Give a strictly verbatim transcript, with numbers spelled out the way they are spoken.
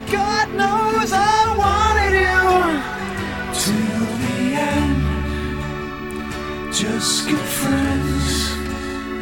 God knows I wanted you till the end, just good friends.